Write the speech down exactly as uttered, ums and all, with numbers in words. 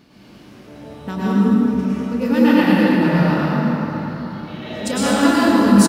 Namun, bagaimana dengan Bapak? Jangan